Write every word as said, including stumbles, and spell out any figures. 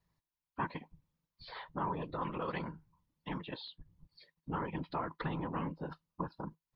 Okay, now we are done loading images. Now we can start playing around with them.